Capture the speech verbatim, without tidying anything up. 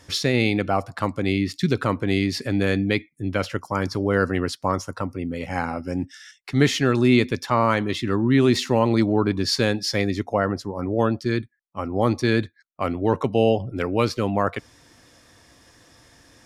saying about the companies to the companies, and then make investor clients aware of any response the company may have. And Commissioner Lee at the time issued a really strongly worded dissent saying these requirements were unwarranted, unwanted, unworkable, and there was no market.